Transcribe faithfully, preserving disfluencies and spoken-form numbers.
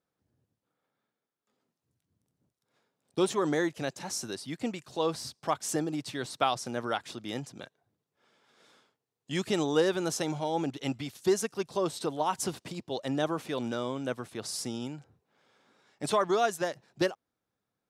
Those who are married can attest to this. You can be close proximity to your spouse and never actually be intimate. You can live in the same home and, and be physically close to lots of people and never feel known, never feel seen. And so I realized that, that